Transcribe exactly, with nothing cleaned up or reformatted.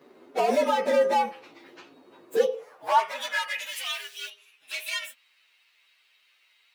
पहले वाटर होता है, ठीक, वाटर की प्रॉपर्टी कुछ और होती है, जैसे हम